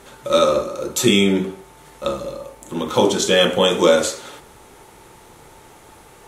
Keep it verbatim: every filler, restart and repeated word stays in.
uh, a team uh, from a coaching standpoint who has